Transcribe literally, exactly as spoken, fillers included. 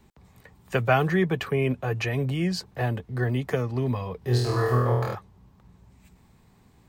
The boundary between Agengiz and Guernica Lumo is the river Oka.